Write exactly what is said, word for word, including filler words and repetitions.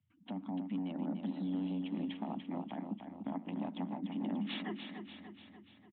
trocar um pneu. Eu preciso urgentemente falar com meu pai. Meu pai vai aprender a trocar um pneu.